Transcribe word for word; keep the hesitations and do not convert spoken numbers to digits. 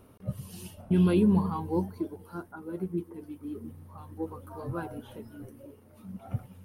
nyuma y'umuhango wo kwibuka abari bitabiriye uyu muhango bakaba baritabiriye